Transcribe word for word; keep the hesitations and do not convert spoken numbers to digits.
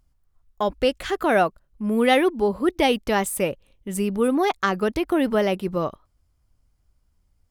অপেক্ষা কৰক, মোৰ আৰু বহুত দায়িত্ব আছে যিবোৰ মই আগতে কৰিব লাগিব।